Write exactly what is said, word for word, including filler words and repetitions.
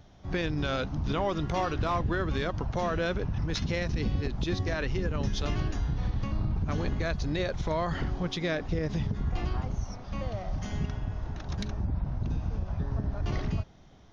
In uh, the northern part of Dog River, the upper part of it, Miss Kathy has just got a hit on something. I went and got the net for her. What you got, Kathy?